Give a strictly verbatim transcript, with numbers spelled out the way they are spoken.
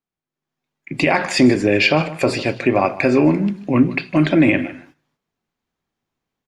Die Aktiengesellschaft versichert Privatpersonen und Unternehmen.